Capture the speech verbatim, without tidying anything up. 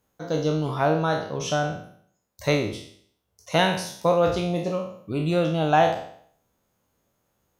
કે જેમનું હાલમાં જ અવસાન થયું છે. થેન્ક્સ ફોર વોચિંગ મિત્રો. વિડીયોઝને લાઈક